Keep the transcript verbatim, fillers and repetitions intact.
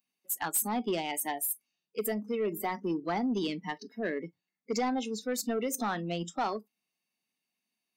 outside the I S S, it's unclear exactly when the impact occurred. The damage was first noticed on May twelfth,